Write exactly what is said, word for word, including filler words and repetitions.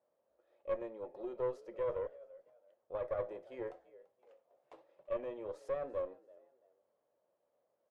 And then you'll glue those together, like I did here. And then you'll sand them